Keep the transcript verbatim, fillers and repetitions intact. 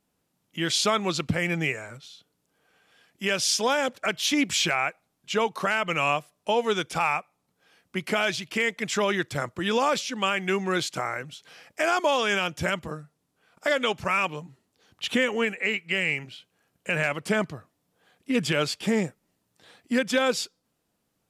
your son was a pain in the ass. You slapped a cheap shot, Joe Krabbenhoft, over the top because you can't control your temper. You lost your mind numerous times, and I'm all in on temper. I got no problem. But you can't win eight games and have a temper. You just can't. You just